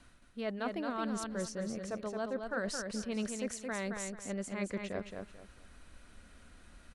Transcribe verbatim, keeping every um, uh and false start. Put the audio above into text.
He had nothing, he had nothing on his person, person except, except a leather, leather purse containing six francs and his handkerchief.